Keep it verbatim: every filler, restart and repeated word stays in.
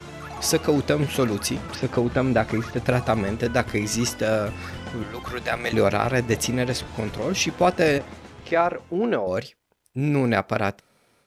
să căutăm soluții, să căutăm dacă există tratamente, dacă există lucruri de ameliorare, de ținere sub control și poate chiar uneori, nu neapărat